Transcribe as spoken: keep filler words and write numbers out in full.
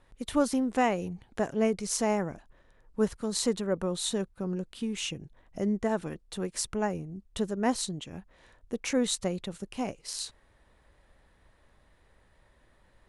It was in vain that Lady Sarah, with considerable circumlocution, endeavoured to explain to the messenger the true state of the case.